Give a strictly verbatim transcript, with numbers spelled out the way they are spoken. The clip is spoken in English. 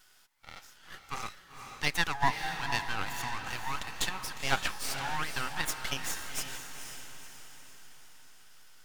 But they did a lot more with it than I thought they would. In terms of the actual story, there are bits and pieces